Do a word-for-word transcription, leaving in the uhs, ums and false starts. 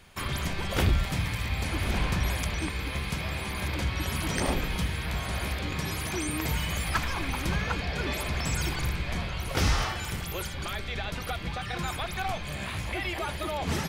उस माइटी राजू का पीछा करना बंद करो। मेरी बात सुनो,